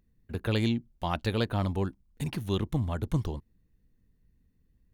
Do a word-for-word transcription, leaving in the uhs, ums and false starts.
അടുക്കളയിൽ പാറ്റകളെ കാണുമ്പോൾ എനിക്ക് വെറുപ്പും മടുപ്പും തോന്നും.